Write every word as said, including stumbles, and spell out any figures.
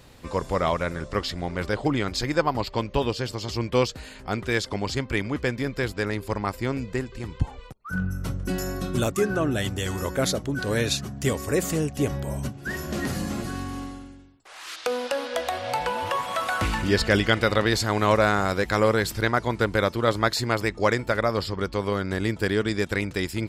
Incorpora ahora en el próximo mes de julio. Enseguida vamos con todos estos asuntos, antes, como siempre, y muy pendientes de la información del tiempo. La tienda online de Eurocasa punto es te ofrece el tiempo. Y es que Alicante atraviesa una hora de calor extrema con temperaturas máximas de cuarenta grados, sobre todo en el interior, y de treinta y cinco